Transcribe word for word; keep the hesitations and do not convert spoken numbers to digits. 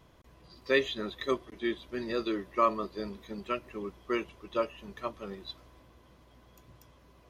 The station has co-produced many other dramas in conjunction with British production companies.